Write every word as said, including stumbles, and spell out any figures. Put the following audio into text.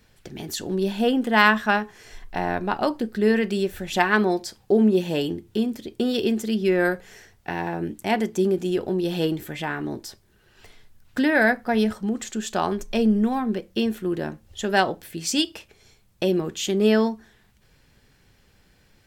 de mensen om je heen dragen, uh, maar ook de kleuren die je verzamelt om je heen, in, in je interieur, um, hè, de dingen die je om je heen verzamelt. Kleur kan je gemoedstoestand enorm beïnvloeden, zowel op fysiek, emotioneel,